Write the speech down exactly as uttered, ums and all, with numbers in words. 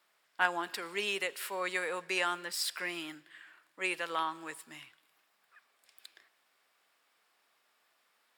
I want to read it for you. It will be on the screen. Read along with me.